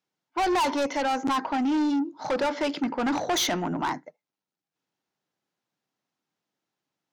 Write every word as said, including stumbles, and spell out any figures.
والا اگه اعتراض نکنیم خدا فکر میکنه خوشمون اومده.